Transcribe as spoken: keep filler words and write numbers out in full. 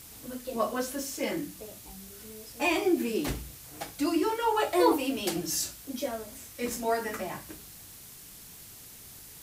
What was the sin? Envy. Do you know what envy means? Jealous. It's more than that.